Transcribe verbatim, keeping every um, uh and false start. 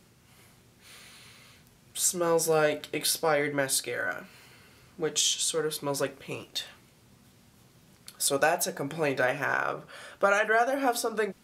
smells like expired mascara, which sort of smells like paint. So that's a complaint I have. But I'd rather have something